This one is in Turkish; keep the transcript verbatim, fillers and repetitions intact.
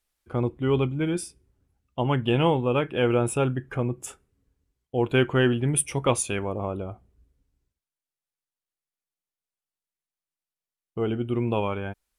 kanıtlıyor olabiliriz. Ama genel olarak evrensel bir kanıt ortaya koyabildiğimiz çok az şey var hala. Böyle bir durum da var yani.